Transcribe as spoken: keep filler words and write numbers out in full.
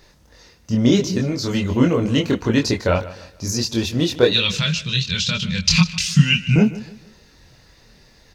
Die Medien sowie grüne und linke Politiker, die sich durch mich bei ihrer Falschberichterstattung ertappt fühlten,